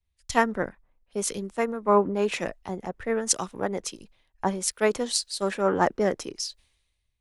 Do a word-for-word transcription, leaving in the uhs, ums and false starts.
temper, his inflammable nature, and appearance of vanity are his greatest social liabilities.